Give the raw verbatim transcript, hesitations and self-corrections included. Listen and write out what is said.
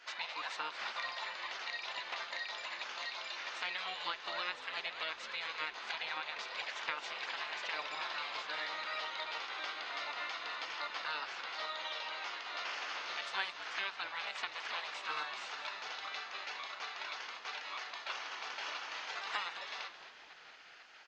Speaking of cell phones, I know, like, the last time I did Bugs Speed in that video, I didn't speak as Kelsey, because I just didn't want to say. Ugh. It's like, seriously, running some defending stars. Huh.